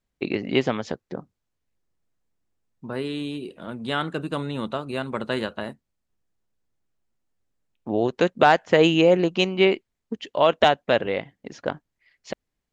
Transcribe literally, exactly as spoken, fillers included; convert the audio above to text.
ठीक है, ये समझ सकते हो। भाई अ, ज्ञान कभी कम नहीं होता, ज्ञान बढ़ता ही जाता है। वो तो बात सही है, लेकिन ये कुछ और तात्पर्य है इसका।